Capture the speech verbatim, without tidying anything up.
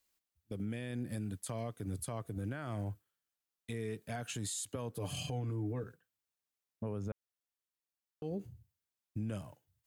the men and the talk and the talk and the now, it actually spelt a whole new word. What was that? No.